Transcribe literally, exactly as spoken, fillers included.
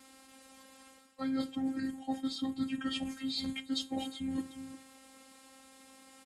Ayatollah est professeur d'éducation physique et sportive.